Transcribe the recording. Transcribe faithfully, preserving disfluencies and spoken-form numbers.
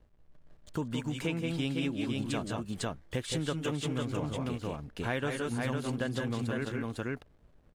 또 미국 행기 비행기 오르기 전, 오르기 전 백신 접종 증명서와 함께 바이러스 음성 진단 증명서를